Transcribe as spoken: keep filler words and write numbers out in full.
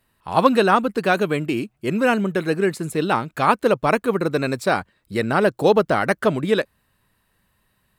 அவங்க லாபத்துக்காக வேண்டி என்விரான்மென்டல் ரெகுலேஷன்ஸ் எல்லாம் காத்துல பறக்க விடுறத நனைச்சா என்னால கோபத்த அடக்க முடியல.